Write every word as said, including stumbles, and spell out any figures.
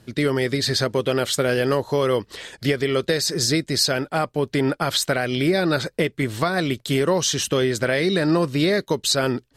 Δελτίο με ειδήσεις από τον Αυστραλιανό χώρο. Διαδηλωτές ζήτησαν από την Αυστραλία να επιβάλλει κυρώσεις στο Ισραήλ, ενώ διέκοψαν